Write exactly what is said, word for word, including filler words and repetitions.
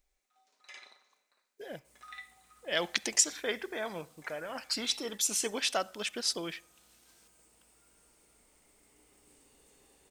É, é o que tem que ser feito mesmo. O cara é um artista e ele precisa ser gostado pelas pessoas.